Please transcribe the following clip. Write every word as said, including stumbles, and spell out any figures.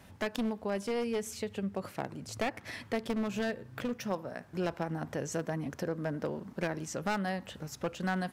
W takim układzie jest się czym pochwalić, tak? Takie może kluczowe dla Pana te zadania, które będą realizowane czy rozpoczynane